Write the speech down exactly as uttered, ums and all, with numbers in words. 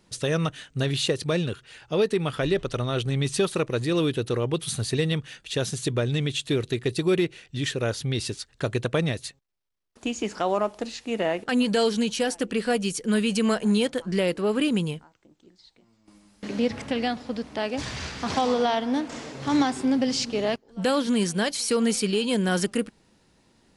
постоянно навещать больных. А в этой махалле патронажные медсестры проделывают эту работу с населением, в частности больными четвертой категории, лишь раз в месяц. Как это понять? Они должны часто приходить, но, видимо, нет для этого времени. Должны знать все население на закрепленном